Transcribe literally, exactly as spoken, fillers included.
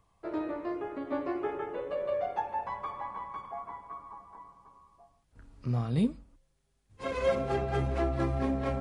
Molim?